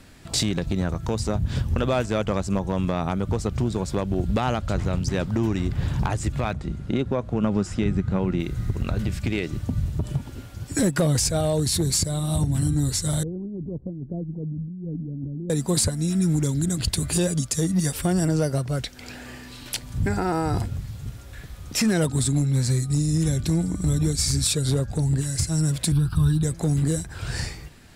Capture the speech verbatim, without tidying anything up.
lakini akakosa. Kuna baadhi ya watu wakasema kwamba amekosa tuzo kwa sababu baraka za Mzee Abduli azipati. Hii kwako unavyosikia hizi kauli unajifikiriaje? Ikawa sawa usiwe sawa, maneno sawa. Mwenye tu afanye kazi kwa bidii, ajiangalie alikosa nini, muda mwingine ukitokea jitahidi afanye, anaweza akapata. Na sina la kuzungumza zaidi, ila tu unajua sisi tushazoea kuongea sana, vitu vya kawaida kuongea.